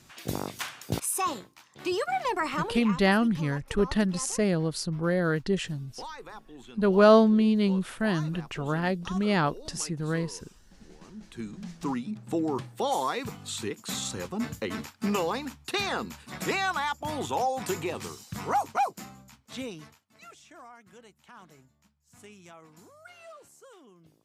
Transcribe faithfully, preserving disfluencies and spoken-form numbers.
Say, do you remember how I came down here to attend a sale of some rare editions. And a well-meaning friend dragged me out to see the races. One, two, three, four, five, six, seven, eight, nine, ten. Ten apples all together. Row, row. Gee, you sure are good at counting. See ya real soon.